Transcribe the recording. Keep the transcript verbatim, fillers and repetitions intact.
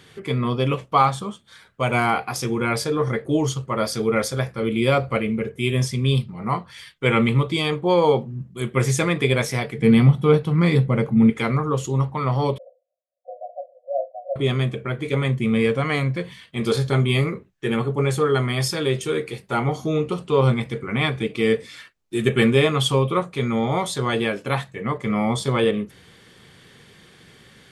que no dé los pasos para asegurarse los recursos, para asegurarse la estabilidad, para invertir en sí mismo, ¿no? Pero al mismo tiempo, eh, precisamente gracias a que tenemos todos estos medios para comunicarnos los unos con los otros, rápidamente, prácticamente inmediatamente, entonces también tenemos que poner sobre la mesa el hecho de que estamos juntos todos en este planeta y que eh, depende de nosotros que no se vaya al traste, ¿no? Que no se vaya al